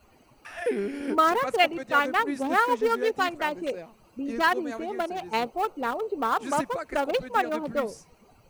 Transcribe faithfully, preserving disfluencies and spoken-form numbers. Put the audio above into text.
મારા Parce qu'on peut credit dire de કાર્ડના plus de ઘણા ce que j'ai dû ઉપયોગી être ફાયદા frère de છે. sœur. Il est બીજા trop દિવસે merveilleux મને ce dessin. Airport લાઉન્જમાં Je sais મફત pas qu'est-ce qu'on પ્રવેશ peut dire મળ્યો de હતો. plus.